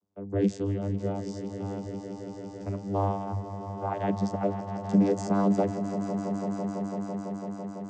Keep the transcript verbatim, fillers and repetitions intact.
racially unjust kind of law. I, I just, I, to me it sounds like